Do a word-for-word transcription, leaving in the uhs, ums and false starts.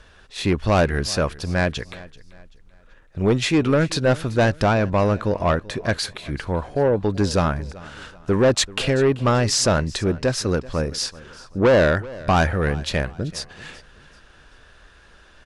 She applied herself to magic, and when she had learnt enough of that diabolical art to execute her horrible design, the wretch carried my son to a desolate place, where, by her enchantments,